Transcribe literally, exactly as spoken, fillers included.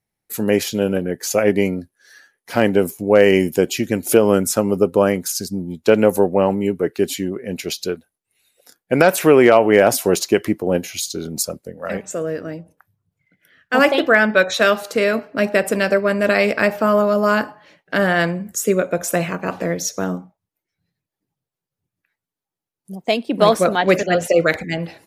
information in an exciting kind of way that you can fill in some of the blanks and it doesn't overwhelm you, but gets you interested. And that's really all we ask for, is to get people interested in something, right? Absolutely. I well, like the Brown Bookshelf too. Like that's another one that I, I follow a lot. Um, see what books they have out there as well. Well, thank you both like what, so much. Which for ones they recommend?